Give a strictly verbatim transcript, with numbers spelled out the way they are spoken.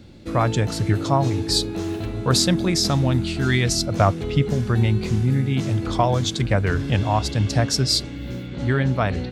projects of your colleagues, or simply someone curious about the people bringing community and college together in Austin, Texas, you're invited.